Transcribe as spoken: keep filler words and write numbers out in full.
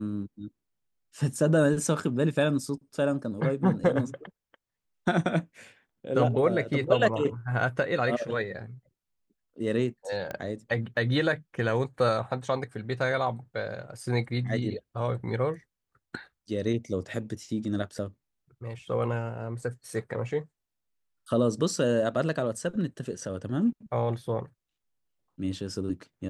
مم. فتصدق انا لسه واخد بالي فعلا الصوت فعلا كان قريب من اياد نصار. طب بقول لا لك طب ايه، بقول لك طب ايه. هتقل عليك اه شويه يعني. يا ريت. آه، عادي. أج- اجي لك لو انت محدش عندك في البيت، هاجي العب اساسن كريد دي عادي. اه ميراج. يا ريت لو تحب تيجي نلعب سوا. ماشي، طب انا مسافه السكه ماشي. خلاص بص، ابعت لك على الواتساب نتفق سوا، تمام. اه خلصان. ماشي يا صديقي.